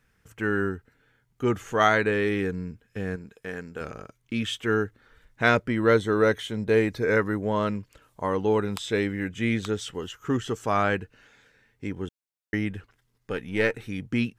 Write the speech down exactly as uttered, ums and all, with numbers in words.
After Good Friday and and and uh, Easter, happy Resurrection Day to everyone. Our Lord and Savior Jesus was crucified. He was buried, but yet he beat